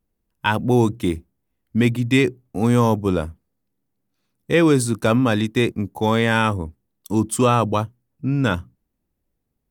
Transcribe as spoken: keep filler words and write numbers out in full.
akpa oke megide onye ọbụla. Ewezuga mmalite nke onye ahụ, otu agba, nna